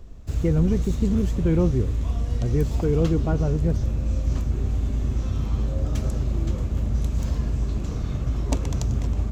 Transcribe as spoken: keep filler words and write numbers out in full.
Και νομίζω και εκεί δούλεψε και το ηρώδιο. Δηλαδή ότι στο ηρώδιο πας να δεις.